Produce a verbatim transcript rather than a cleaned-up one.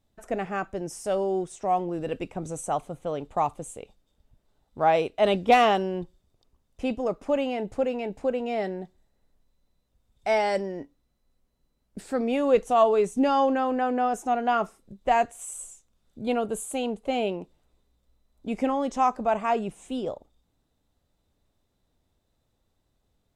that's going to happen so strongly that it becomes a self-fulfilling prophecy, right? And again, people are putting in, putting in, putting in, and from you, it's always, no, no, no, no, it's not enough. That's, you know, the same thing. You can only talk about how you feel.